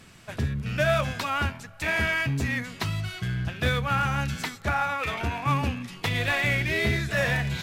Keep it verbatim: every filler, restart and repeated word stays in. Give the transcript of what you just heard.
No one to turn to, no one to call on. It ain't easy.